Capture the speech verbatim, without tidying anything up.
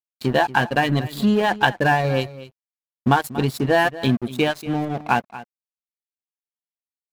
atrae energía, atrae más felicidad, entusiasmo, a